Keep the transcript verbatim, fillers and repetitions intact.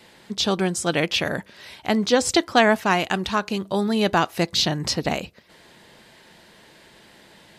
children's literature. And just to clarify, I'm talking only about fiction today.